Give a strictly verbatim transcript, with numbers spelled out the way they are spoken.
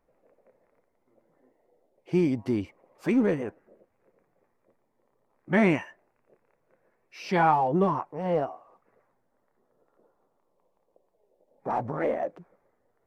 Heed thee, female, man shall not live by bread